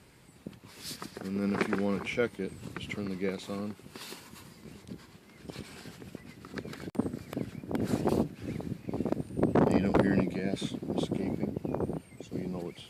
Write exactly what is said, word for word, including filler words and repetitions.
And then if you want to check it, just turn the gas on. You don't hear any gas escaping, so you know it's